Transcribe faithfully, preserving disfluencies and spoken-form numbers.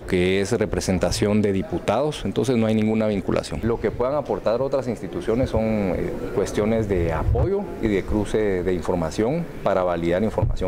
que es representación de diputados, entonces no hay ninguna vinculación. Lo que puedan aportar otras instituciones son eh, cuestiones de apoyo y de cruce de información para validar información.